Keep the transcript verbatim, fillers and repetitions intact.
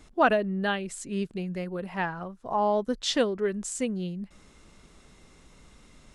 What a nice evening they would have, all the children singing.